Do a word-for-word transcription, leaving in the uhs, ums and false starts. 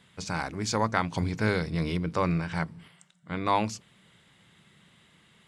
ศาสตร์วิศวกรรมคอมพิวเตอร์อย่างนี้เป็นต้นนะครับน้อง